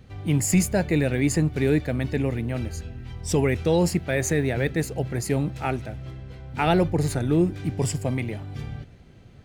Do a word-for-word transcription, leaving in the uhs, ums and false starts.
Insista que le revisen periódicamente los riñones, sobre todo si padece de diabetes o presión alta. Hágalo por su salud y por su familia.